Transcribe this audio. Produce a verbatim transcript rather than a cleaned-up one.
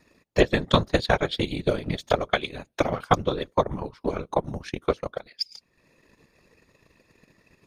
Desde entonces ha residido en esta localidad, trabajando de forma usual con músicos locales.